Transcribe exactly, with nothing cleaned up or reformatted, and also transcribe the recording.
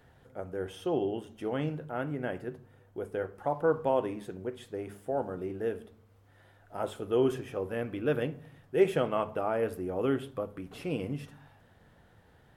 and their souls joined and united with their proper bodies in which they formerly lived. As for those who shall then be living, they shall not die as the others, but be changed,